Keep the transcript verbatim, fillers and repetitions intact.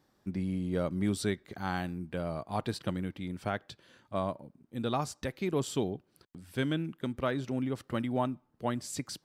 the uh, music and uh, artist community. In fact, uh, in the last decade or so, women comprised only of twenty-one point six